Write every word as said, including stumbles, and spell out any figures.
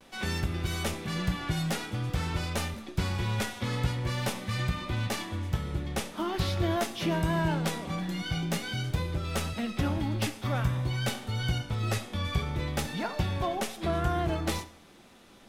Hush now, child, and don't you cry. Young folks might understand.